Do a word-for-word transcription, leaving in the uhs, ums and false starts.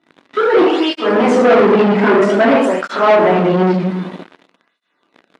How many people in this world are being coached? But it's a cloud, I mean.